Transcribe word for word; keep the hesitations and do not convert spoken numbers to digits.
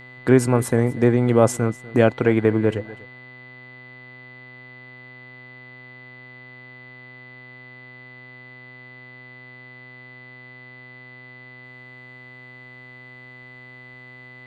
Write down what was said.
Griezmann senin dediğin gibi aslında diğer tura gidebilir ya.